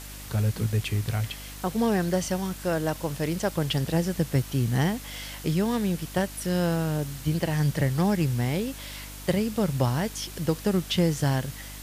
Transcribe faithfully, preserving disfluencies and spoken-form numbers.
alături de cei dragi. Acum mi-am dat seama că la conferința Concentrează-te pe tine, eu am invitat dintre antrenorii mei trei bărbați, doctorul Cezar,